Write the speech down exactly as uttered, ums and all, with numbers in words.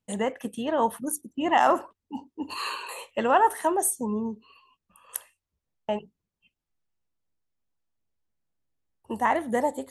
اهداد كتيرة وفلوس كتيرة أوي. الولد خمس سنين. يعني انت عارف ده نتيجة